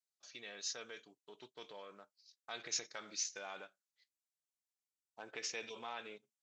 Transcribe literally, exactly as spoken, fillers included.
fine serve tutto, tutto torna, anche se cambi strada, anche se domani